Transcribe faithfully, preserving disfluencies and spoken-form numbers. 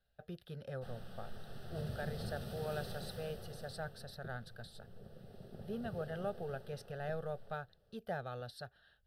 pitkin Eurooppaa. Unkarissa, Puolassa, Sveitsissä, Saksassa, Ranskassa. Viime vuoden lopulla keskellä Eurooppaa, Itävallassa,